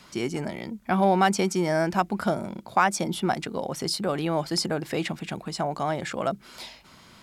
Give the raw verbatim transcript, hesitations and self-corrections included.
节俭的人。然后我妈前几年呢，她不肯花钱去买这个おせち料理，因为おせち料理非常非常贵，像我刚刚也说了。